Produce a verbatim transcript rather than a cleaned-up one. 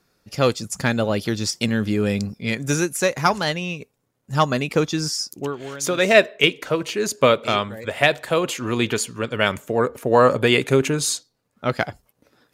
coach, it's kind of like you're just interviewing. Does it say how many how many coaches were, were in so this? They had eight coaches, but eight, um right? the head coach really just went around four four of the eight coaches. Okay.